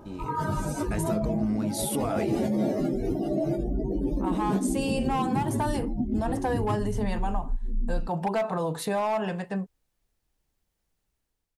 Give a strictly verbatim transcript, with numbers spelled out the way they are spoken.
y ha estado como muy suave. Ajá, sí, no, no han estado, no han estado igual, dice mi hermano, eh, con poca producción, le meten